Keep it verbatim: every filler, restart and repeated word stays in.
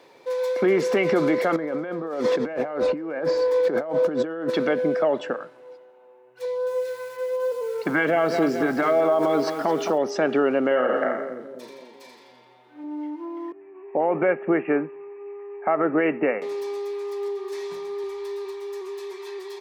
Please think of becoming a member of Tibet House U S to help preserve Tibetan culture. Tibet House is the Dalai Lama's cultural center in America. All best wishes. Have a great day.